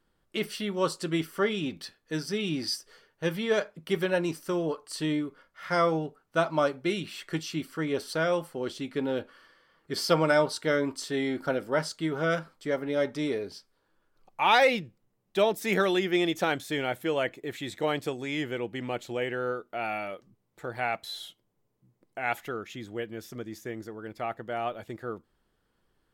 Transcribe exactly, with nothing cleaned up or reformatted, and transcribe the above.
If she was to be freed, Aziz, have you given any thought to how that might be? Could she free herself, or is she going to, is someone else going to kind of rescue her? Do you have any ideas? I don't see her leaving anytime soon. I feel like if she's going to leave, it'll be much later, uh, perhaps after she's witnessed some of these things that we're going to talk about. I think her